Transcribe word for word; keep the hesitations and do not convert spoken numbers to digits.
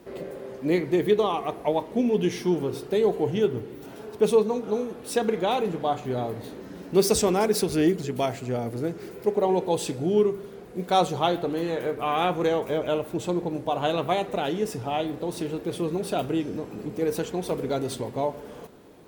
devido ao acúmulo de chuvas tem ocorrido, as pessoas não, não se abrigarem debaixo de árvores, não estacionarem seus veículos debaixo de árvores, né? Procurar um local seguro. Em caso de raio também, a árvore ela funciona como um para-raio, ela vai atrair esse raio, então, ou seja, as pessoas não se abrigam, interessante não se abrigar desse local.